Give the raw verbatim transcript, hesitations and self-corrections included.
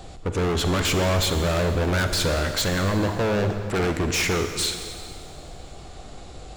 but there was much loss of valuable knapsacks and, on the whole, very good shirts.